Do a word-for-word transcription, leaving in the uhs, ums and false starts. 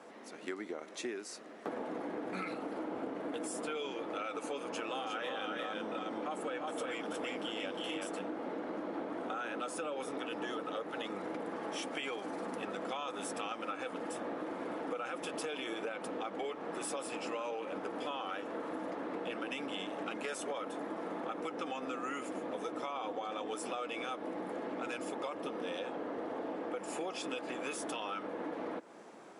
So here we go. Cheers. It's still uh, the fourth of July, and, and I'm halfway between Twinkie and Kingston. Uh, and I said I wasn't going to do an opening spiel in the car this time, and I haven't. But I have to tell you that I bought the sausage roll and the pie in Meningie, and guess what? I put them on the roof of the car while I was loading up, and then forgot them there. But fortunately this time,